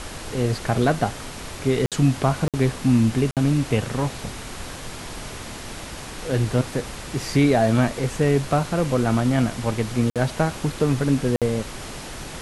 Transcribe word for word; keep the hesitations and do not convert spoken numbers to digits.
escarlata, que es un pájaro que es completamente rojo. Entonces, sí, además, ese pájaro por la mañana, porque Trinidad está justo enfrente de,